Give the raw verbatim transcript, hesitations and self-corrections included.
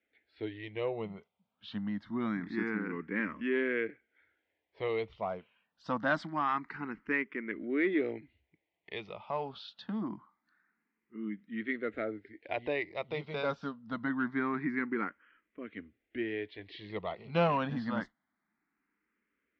So you know when she meets William, shit's yeah. gonna go down. Yeah. So it's like. So that's why I'm kind of thinking that William is a host too. Ooh, you think that's how? I think. I think, think that's, that's the, the big reveal. He's gonna be like, "Fucking bitch," and she's gonna be like, "No," and he's gonna. Like,